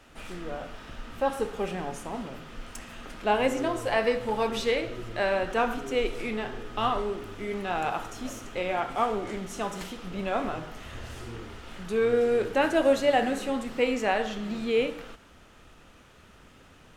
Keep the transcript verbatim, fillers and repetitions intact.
pu euh, faire ce projet ensemble. La résidence avait pour objet euh, d'inviter une, un ou une artiste et un, un ou une scientifique binôme, de, d'interroger la notion du paysage liée